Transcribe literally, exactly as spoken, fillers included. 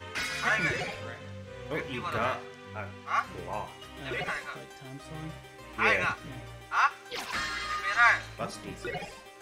Oh, you got a claw. Like time slowing? Yeah. That's decent.